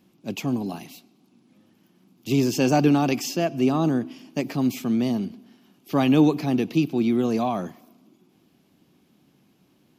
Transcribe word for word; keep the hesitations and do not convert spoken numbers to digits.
eternal life. Jesus says, I do not accept the honor that comes from men, for I know what kind of people you really are.